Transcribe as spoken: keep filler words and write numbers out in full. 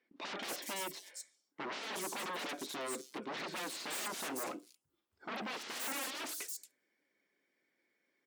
podcast feeds, the Royals recorded that episode, the Blazers signed someone. Who did they sign, I ask?